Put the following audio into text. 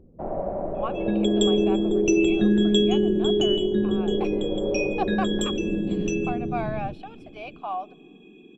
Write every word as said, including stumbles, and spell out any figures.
Well, I'm going to kick the mic back over to you for yet another uh, part of our uh, show today called